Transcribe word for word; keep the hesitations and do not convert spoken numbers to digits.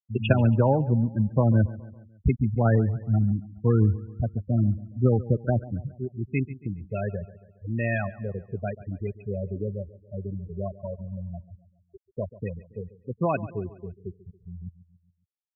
the challenge of and, and trying to pick his way um, through Pakistan's well-set batsmen. It's interesting to say that now not a debate conjecture over whether they went into the right holding or not. Stop there. The Trident Cruise was